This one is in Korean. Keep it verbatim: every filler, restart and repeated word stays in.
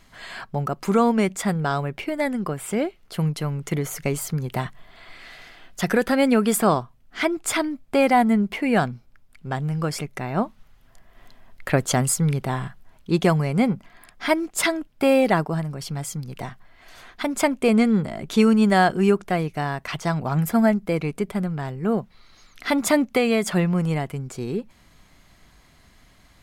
뭔가 부러움에 찬 마음을 표현하는 것을 종종 들을 수가 있습니다. 자, 그렇다면 여기서 한참 때라는 표현 맞는 것일까요? 그렇지 않습니다. 이 경우에는 한창 때라고 하는 것이 맞습니다. 한창 때는 기운이나 의욕 따위가 가장 왕성한 때를 뜻하는 말로 한창 때의 젊은이라든지